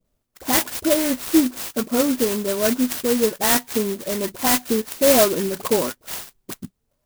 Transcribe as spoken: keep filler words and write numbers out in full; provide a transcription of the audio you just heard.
Taxpayer suits opposing the legislative actions and the taxes failed in the courts.